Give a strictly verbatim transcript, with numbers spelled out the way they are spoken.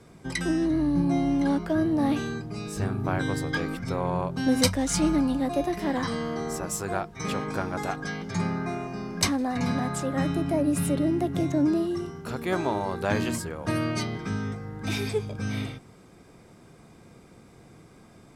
うーん、わかんない。先輩こそ適当。難しいの苦手だから。さすが直感型。たまに間違ってたりするんだけどね。賭けも大事っすよ。